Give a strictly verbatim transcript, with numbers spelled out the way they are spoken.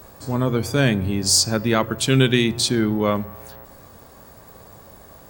One other thing, he's had the opportunity to um,